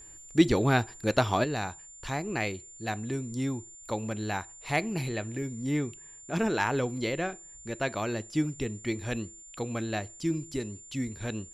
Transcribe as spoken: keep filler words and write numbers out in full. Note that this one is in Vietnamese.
Ví dụ ha, người ta hỏi là tháng này làm lương nhiêu, còn mình là tháng này làm lương nhiêu. Đó, nó lạ lùng vậy đó. Người ta gọi là chương trình truyền hình, còn mình là chương trình truyền hình.